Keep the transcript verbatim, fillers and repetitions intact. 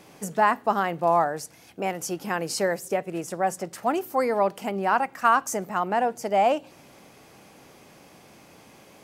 Is back behind bars. Manatee County Sheriff's deputies arrested twenty-four-year-old Kenyatta Cox in Palmetto today.